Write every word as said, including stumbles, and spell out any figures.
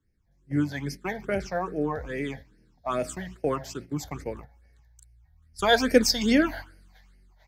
using spring pressure or a uh, three-port boost controller. So as you can see here,